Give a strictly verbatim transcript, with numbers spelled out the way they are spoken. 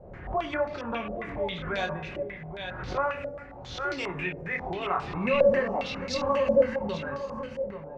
Păi eu când am pus cu băia de cine zic, zic cu ăla? Eu zic, eu zic, domnule.